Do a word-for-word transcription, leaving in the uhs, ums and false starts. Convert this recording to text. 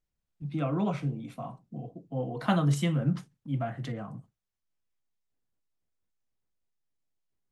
比较弱势的一方。我我我看到的新闻一般是这样的。